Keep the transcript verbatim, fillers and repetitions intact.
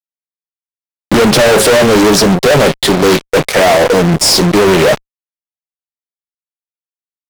The entire family is endemic to Lake Baikal in Siberia.